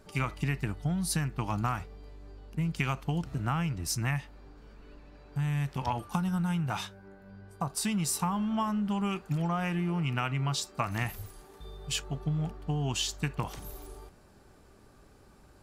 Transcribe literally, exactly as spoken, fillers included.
気が切れてる。コンセントがない。電気が通ってないんですね。えーと、あ、お金がないんだ。さあ、ついにさんまんドルもらえるようになりましたね。よし、ここも通してと。